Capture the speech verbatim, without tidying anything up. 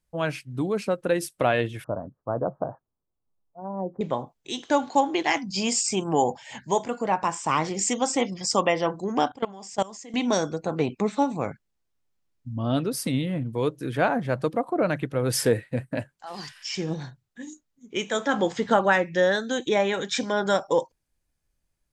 Umas duas a três praias diferentes, vai dar certo. Ai, que bom. Então, combinadíssimo. Vou procurar passagem. Se você souber de alguma promoção, você me manda também, por favor. Mando sim, vou, já, já tô procurando aqui para você. Ótimo. Então tá bom, fico aguardando e aí eu te mando